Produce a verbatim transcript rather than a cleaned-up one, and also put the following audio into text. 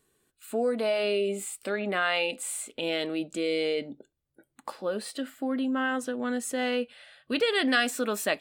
four days, three nights, and we did close to forty miles, I want to say. We did a nice little section.